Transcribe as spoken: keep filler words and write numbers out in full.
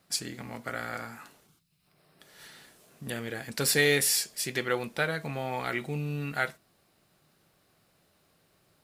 Así como para... Ya, mira, entonces, si te preguntara como algún ar-